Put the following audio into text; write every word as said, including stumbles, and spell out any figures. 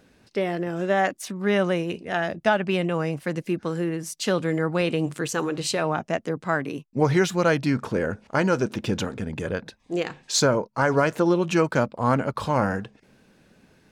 Yeah, no, that's really uh, got to be annoying for the people whose children are waiting for someone to show up at their party. Well, here's what I do, Claire. I know that the kids aren't going to get it. Yeah. So I write the little joke up on a card,